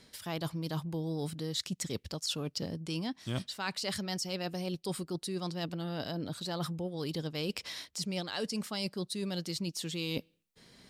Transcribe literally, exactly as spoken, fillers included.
vrijdagmiddagbol of de skitrip, dat soort uh, dingen. Ja. Dus vaak zeggen mensen, hey, we hebben een hele toffe cultuur, want we hebben een, een gezellige borrel iedere week. Het is meer een uiting van je cultuur, maar het is niet zozeer